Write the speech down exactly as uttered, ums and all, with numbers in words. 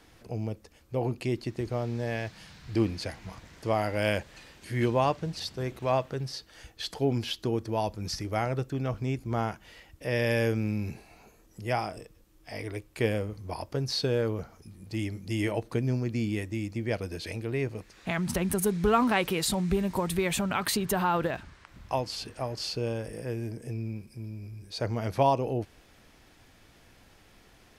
Om het nog een keertje te gaan uh, doen, zeg maar. Het waren uh, vuurwapens, streekwapens, stroomstootwapens, die waren er toen nog niet. Maar uh, ja, eigenlijk uh, wapens uh, die, die je op kunt noemen, die, die, die werden dus ingeleverd. Herms denkt dat het belangrijk is om binnenkort weer zo'n actie te houden. Als, als uh, een, een, zeg maar een vader op